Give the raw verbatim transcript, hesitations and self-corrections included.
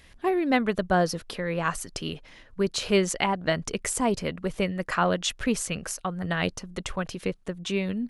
I remember the buzz of curiosity which his advent excited within the college precincts on the night of the twenty-fifth of June.